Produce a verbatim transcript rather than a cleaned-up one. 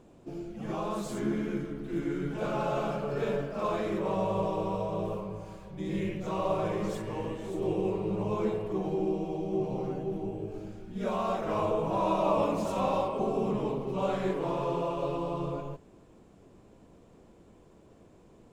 Ja syttytähdet taivaan, niin taistot unhoittuu. Ja rauha on saapunut laivaan.